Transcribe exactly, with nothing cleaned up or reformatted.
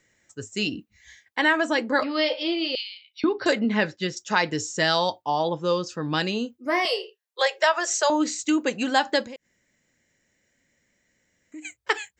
the sea. And I was like, bro, you an idiot. You couldn't have just tried to sell all of those for money. Right. Like, that was so stupid. You left the...